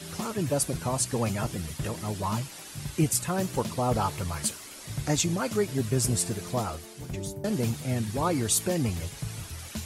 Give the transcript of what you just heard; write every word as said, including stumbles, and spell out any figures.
Cloud investment costs going up and you don't know why? It's time for Cloud Optimizer. As you migrate your business to the cloud, what you're spending and why you're spending it